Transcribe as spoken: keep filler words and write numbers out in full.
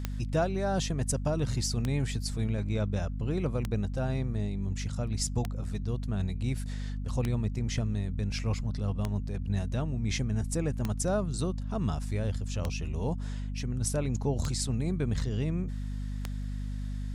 איטליה שמצפה לחיסונים שצפויים להגיע באפריל, אבל בינתיים היא ממשיכה לספוג אבדות מהנגיף. בכל יום מתים שם בין שלוש מאות לארבע מאות בני אדם, ומי שמנצל את המצב זאת המאפיה, איך אפשר שלא, שמנסה למכור חיסונים במחירים